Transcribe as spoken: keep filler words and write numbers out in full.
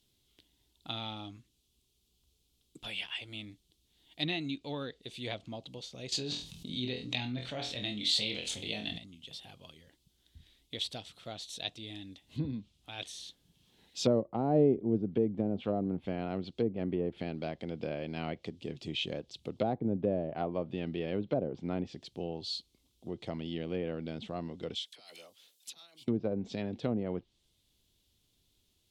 Um, but yeah, I mean, and then you, or if you have multiple slices, you eat it down the crust, and then you save it for the end, and then you just have all your your stuffed crusts at the end. That's. So I was a big Dennis Rodman fan. I was a big N B A fan back in the day. Now I could give two shits, but back in the day, I loved the N B A. It was better. It was the ninety-six Bulls would come a year later, and Dennis Rodman would go to Chicago. The time he was in San Antonio with